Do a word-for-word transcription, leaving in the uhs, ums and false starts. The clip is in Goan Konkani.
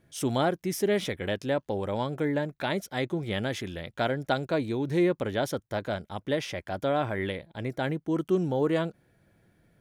सुमार तिसऱ्या शेंकड्यांतल्या पौरवांकडल्यान कांयच आयकूंक येनाशिल्लें कारण तांकां यौधेय प्रजासत्ताकान आपल्या शेकातळा हाडले आनी तांणी परतून मौर्यांक